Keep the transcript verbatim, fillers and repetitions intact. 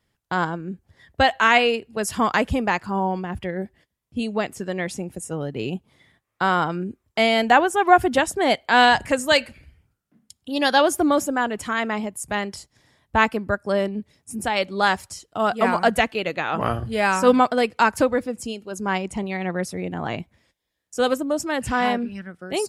Um, but I was home. I came back home after he went to the nursing facility. Um, and that was a rough adjustment. Uh, cause like, you know, that was the most amount of time I had spent back in Brooklyn since I had left uh, yeah. a, a decade ago. Wow. Yeah. So my, like October fifteenth was my ten year anniversary in L A. So that was the most amount of time. Happy anniversary. Thank